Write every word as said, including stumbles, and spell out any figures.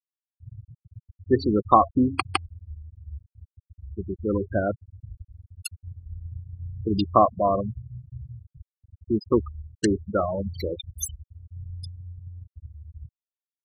This is a top piece with this little tab. It's going to be top bottom. It's still face down, so